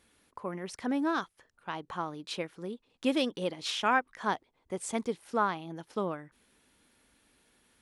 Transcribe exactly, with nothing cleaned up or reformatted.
"Corner's coming off," cried Polly cheerfully, giving it a sharp cut that sent it flying on the floor.